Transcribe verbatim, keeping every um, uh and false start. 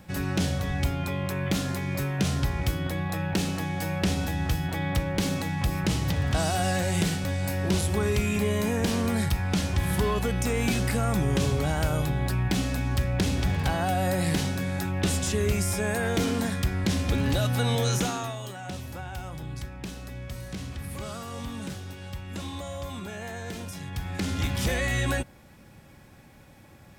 Day you come around, I was chasing, but nothing was all I found. From the moment you came and